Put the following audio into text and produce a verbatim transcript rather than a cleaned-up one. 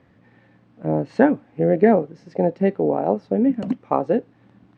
Uh, so, here we go. This is going to take a while, so I may have to pause it.